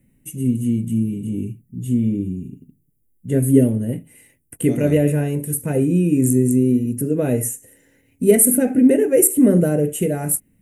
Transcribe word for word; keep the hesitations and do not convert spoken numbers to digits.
de, de, de, de, de avião, né? Porque para Aham. viajar entre os países e, e tudo mais. E essa foi a primeira vez que mandaram eu tirar as